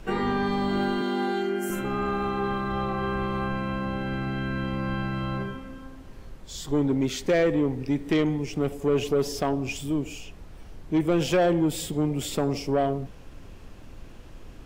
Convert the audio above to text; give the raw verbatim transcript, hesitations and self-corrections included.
Segundo mistério, meditemos na flagelação de Jesus. Do Evangelho segundo São João.